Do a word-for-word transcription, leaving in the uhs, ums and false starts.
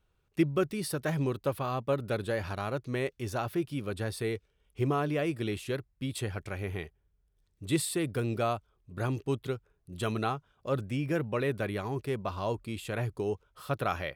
تبتی سطح مرتفع پر درجہ حرارت میں اضافے کی وجہ سے ہمالیائی گلیشیئر پیچھے ہٹ رہے ہیں، جس سے گنگا، برہم پتر، جمنا اور دیگر بڑے دریاؤں کے بہاؤ کی شرح کو خطرہ ہے۔